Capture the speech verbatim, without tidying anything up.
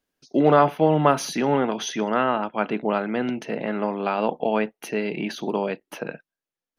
Una formación erosionada particularmente en los lados oeste y suroeste.